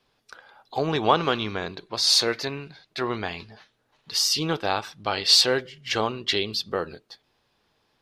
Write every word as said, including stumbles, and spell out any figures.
Only one monument was certain to remain: the cenotaph by Sir John James Burnet.